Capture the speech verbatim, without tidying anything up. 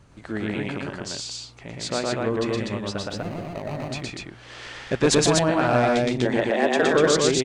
Degree increments. Okay, so I can rotate it upside down. Two, two. At this point, I can either enter or escape.